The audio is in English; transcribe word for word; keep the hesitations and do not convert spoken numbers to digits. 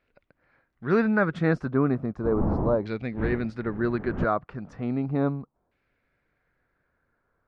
really didn't have a chance to do anything today with his legs. I think Ravens did a really good job containing him.